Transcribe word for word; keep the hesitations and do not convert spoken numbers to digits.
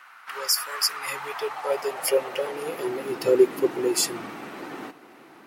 It was first inhabited by the Trentani and Italic population.